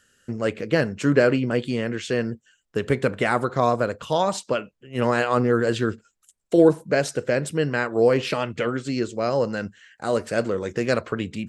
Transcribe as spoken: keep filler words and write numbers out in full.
like, again, Drew Doughty, Mikey Anderson, they picked up Gavrikov at a cost, but, you know, on your, as your fourth best defenseman, Matt Roy, Sean Durzi as well, and then Alex Edler, like they got a pretty deep